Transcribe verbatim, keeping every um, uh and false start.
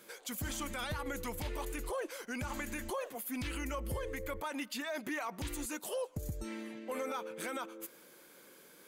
Tu fais chaud derrière mais devant par tes couilles. Une armée des couilles pour finir une embrouille. Mais que paniquer, M B à bout sous écrou. On en a rien à